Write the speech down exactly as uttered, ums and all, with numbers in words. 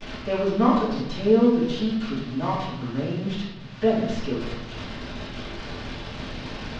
There was not a detail which he could not have arranged very skillfully.